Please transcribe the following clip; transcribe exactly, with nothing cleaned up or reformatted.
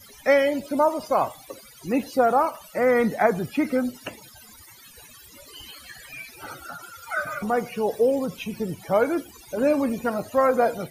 and some other stuff. Mix that up and add the chicken. Make sure all the chicken's coated, and then we're just going to throw that in the